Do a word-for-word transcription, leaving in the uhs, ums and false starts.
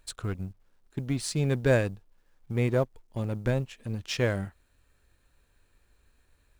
curtain could be seen a bed made up on a bench and a chair.